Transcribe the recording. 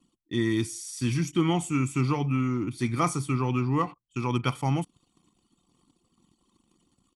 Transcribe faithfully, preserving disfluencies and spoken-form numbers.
Et c'est justement ce ce genre de c'est grâce à ce genre de joueur, ce genre de performance